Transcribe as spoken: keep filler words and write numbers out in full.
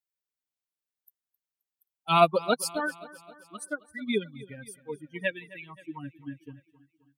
Uh, but let's start. Let's start previewing you guys. Or did you have anything else you wanted to mention?